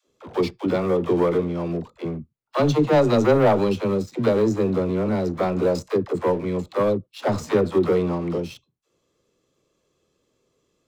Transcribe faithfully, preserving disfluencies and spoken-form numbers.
خوش بودن را دوباره می‌آموختیم. آنچه که از نظر روانشناسی برای زندانیان از بندرسته اتفاق می‌افتاد، شخصیت زدایی نام داشت.